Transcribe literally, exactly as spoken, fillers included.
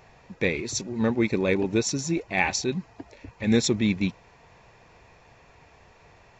base. Remember, we could label this as the acid, and this will be the